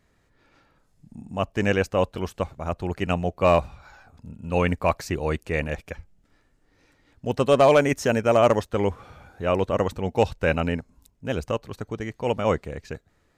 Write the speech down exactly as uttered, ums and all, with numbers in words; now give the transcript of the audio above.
Matti, neljästä ottelusta vähän tulkinnan mukaan noin kaksi oikein ehkä. Mutta tuota, olen itseäni täällä arvostellut ja ollut arvostelun kohteena, niin neljästä ottelusta kuitenkin kolme oikein, eikö se